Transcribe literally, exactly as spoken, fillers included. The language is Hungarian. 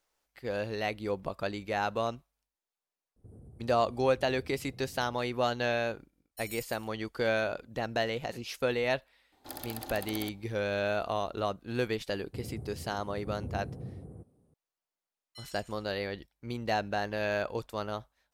legjobbak a ligában. Mind a gólt előkészítő számaiban ö, egészen mondjuk ö, Dembeléhez is fölér, mint pedig ö, a lab- lövést előkészítő számaiban, tehát azt lehet mondani, hogy mindenben ö, ott van a